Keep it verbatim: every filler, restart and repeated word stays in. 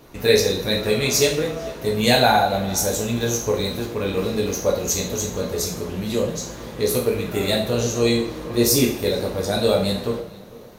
El treinta y uno de diciembre tenía la, la Administración de Ingresos Corrientes por el orden de los cuatrocientos cincuenta y cinco mil millones. Esto permitiría entonces hoy decir que la capacidad de endeudamiento